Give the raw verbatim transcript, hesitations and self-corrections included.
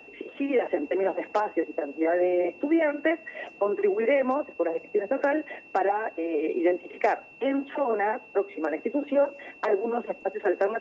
exigidas en términos de espacios y cantidad de estudiantes, contribuiremos por la gestión estatal para eh, identificar en zonas próximas a la institución algunos espacios alternativos